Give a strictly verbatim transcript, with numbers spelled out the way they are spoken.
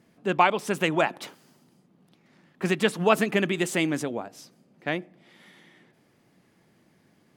the Bible says they wept because it just wasn't going to be the same as it was, okay?